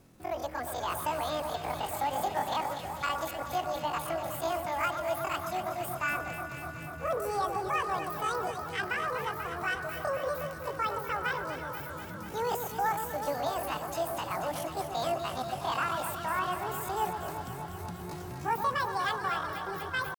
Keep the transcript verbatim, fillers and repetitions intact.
de conciliação entre professores e governo para discutir a liberação do centro administrativo do Estado. No dia do doador de sangue, a banalização do ato simples que pode salvar vidas. E o esforço de um ex-artista gaúcho que tenta recuperar a história do circo. Você vai ver agora as principais